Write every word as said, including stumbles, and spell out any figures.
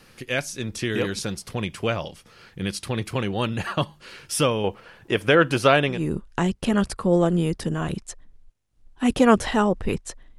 S interior yep. since twenty twelve, and it's twenty twenty-one now. So if they're designing it... You, I cannot call on you tonight. I cannot help it.